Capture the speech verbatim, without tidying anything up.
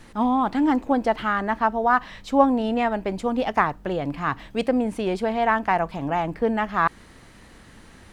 อ๋อถ้างั้นควรจะทานนะคะเพราะว่าช่วงนี้เนี่ยมันเป็นช่วงที่อากาศเปลี่ยนค่ะวิตามินซีจะช่วยให้ร่างกายเราแข็งแรงขึ้นนะคะ